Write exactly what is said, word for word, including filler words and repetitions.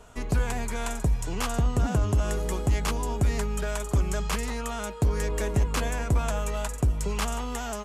Trega, ulala, zbog nje gubim dah. Ko na brilaku je kad je trebala, ulala.